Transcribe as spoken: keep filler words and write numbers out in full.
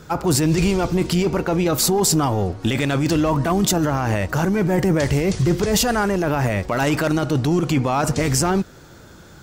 आपको जिंदगी में अपने किए पर कभी अफसोस ना हो। लेकिन अभी तो लॉकडाउन चल रहा है, घर में बैठे बैठे डिप्रेशन आने लगा है। पढ़ाई करना तो दूर की बात, एग्जाम